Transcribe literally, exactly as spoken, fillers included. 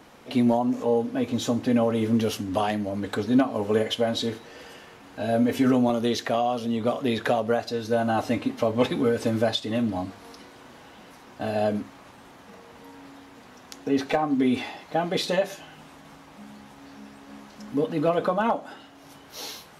Making one or making something, or even just buying one, because they're not overly expensive. Um, if you run one of these cars and you've got these carburetors, then I think it's probably worth investing in one. Um, these can be can be stiff, but they've got to come out.